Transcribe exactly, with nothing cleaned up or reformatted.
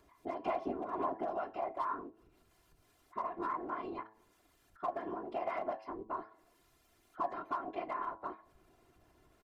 แล้วแกคิดว่าถ้าเกิดว่าแกจ้างพนักงานใหม่อ่ะเขาจะทนแกได้แบบฉันปะเขาจะฟังแกด่าปะ